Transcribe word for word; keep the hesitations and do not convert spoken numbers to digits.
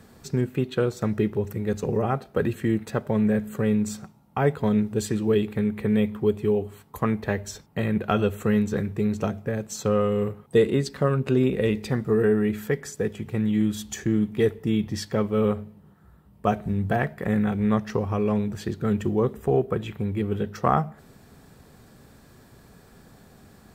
This new feature, some people think it's alright, but if you tap on that friends icon, this is where you can connect with your contacts and other friends and things like that. So there is currently a temporary fix that you can use to get the discover button back, and I'm not sure how long this is going to work for, but you can give it a try.